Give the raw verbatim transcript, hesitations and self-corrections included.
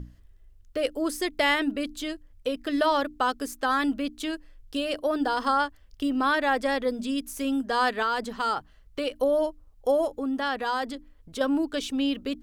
ते उस टैम बिच्च इक ल्हौर पाकिस्तान बिच्च केह् होंदा हा कि महाराजा रंजीत सिंह दा राज हा ते ओह् ओह् उं'दा राज जम्मू कश्मीर बिच्च